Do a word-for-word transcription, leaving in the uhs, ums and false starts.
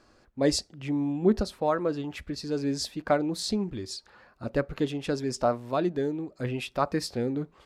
Mas, de muitas formas, a gente precisa, às vezes, ficar no simples. Até porque a gente, às vezes, está validando, a gente está testando